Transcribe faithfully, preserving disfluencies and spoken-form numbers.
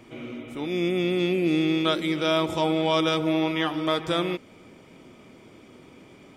ثم إذا خوله نعمة